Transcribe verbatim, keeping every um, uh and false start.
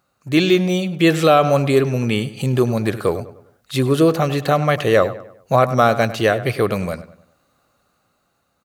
दिल्लीनि बिड़ला मन्दिर मुंनि हिन्दू मन्दिरखौ जिगुजौ थामजिथाम मायथाइयाव महात्मा गान्धीआ बेखेवदोंमोन।